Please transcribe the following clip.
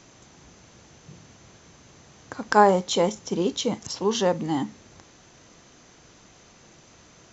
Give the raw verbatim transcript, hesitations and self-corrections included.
какая часть речи служебная